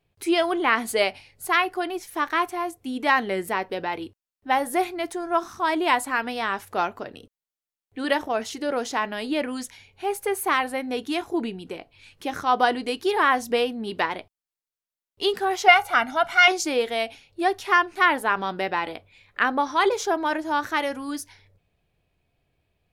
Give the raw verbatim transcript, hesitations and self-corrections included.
توی اون لحظه سعی کنید فقط از دیدن لذت ببرید و ذهنتون رو خالی از همه افکار کنید. نور خورشید و روشنایی روز حس سرزندگی خوبی میده که خواب‌آلودگی رو از بین میبره. این کار شاید تنها پنج دقیقه یا کمتر زمان ببره، اما حال شما رو تا آخر روز